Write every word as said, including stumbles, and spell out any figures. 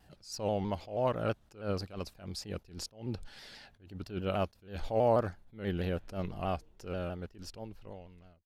som har ett så kallat fem C-tillstånd, vilket betyder att vi har möjligheten att med tillstånd från